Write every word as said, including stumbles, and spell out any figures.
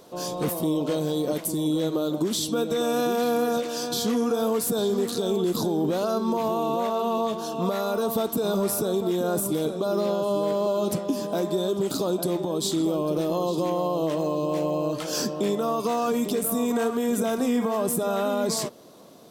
رفیق هیئتی من گوش بده، شور حسینی خیلی خوبه اما معرفت حسینی اصلت برات، اگه میخوای تو باشی یار آقا، این آقایی که سینه میزنی واسش